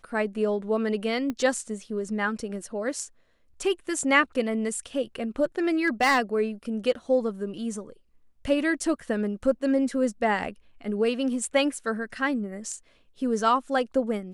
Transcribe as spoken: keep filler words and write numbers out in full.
cried the old woman again, just as he was mounting his horse. "Take this napkin and this cake and put them in your bag where you can get hold of them easily." Peter took them and put them into his bag, and waving his thanks for her kindness, he was off like the wind.